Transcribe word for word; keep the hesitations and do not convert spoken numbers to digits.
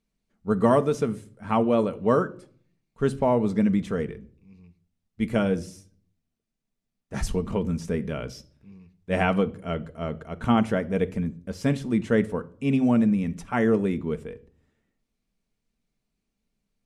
regardless of how well it worked, Chris Paul was going to be traded mm-hmm. because that's what Golden State does. Mm-hmm. They have a, a, a, a contract that it can essentially trade for anyone in the entire league with it.